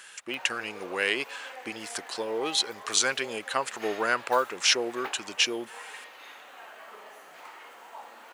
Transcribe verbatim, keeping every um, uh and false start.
turning away beneath the clothes and presenting a comfortable rampart of shoulder to the children.